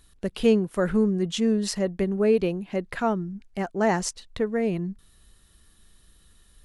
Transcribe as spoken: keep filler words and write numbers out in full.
The king for whom the Jews had been waiting had come at last to reign.